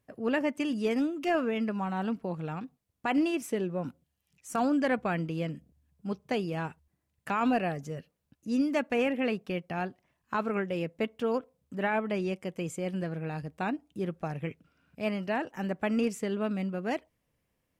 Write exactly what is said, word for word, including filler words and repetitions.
உலகத்தில் எங்க வேண்டுமானாலும் போகலாம். பன்னீர்செல்வம், சவுந்தரபாண்டியன், முத்தையா, காமராஜர் இந்த பெயர்களை கேட்டால் அவர்களுடைய பெற்றோர் திராவிட இயக்கத்தை சேர்ந்தவர்களாகத்தான் இருப்பார்கள். ஏனென்றால் அந்த பன்னீர்செல்வம் என்பவர்